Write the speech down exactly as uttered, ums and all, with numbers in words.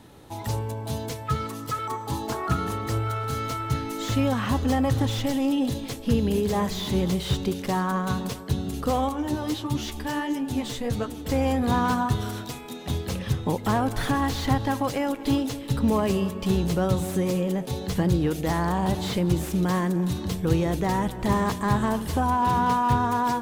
שיר הפלנטה שלי היא מילה של שתיקה, כל רישוש קל יושב בפרח, רואה אותך שאתה רואה אותי כמו הייתי ברזל, ואני יודעת שמזמן לא ידעת אהבה.